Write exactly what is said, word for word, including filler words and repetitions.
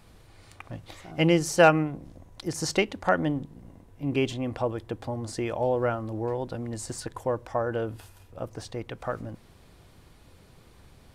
Right. So. And is um, is the State Department engaging in public diplomacy all around the world? I mean, is this a core part of, of the State Department?